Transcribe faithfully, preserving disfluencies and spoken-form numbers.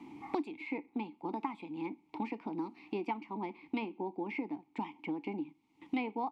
不仅是美国的大选年，同时可能也将成为美国国事的转折之年。美国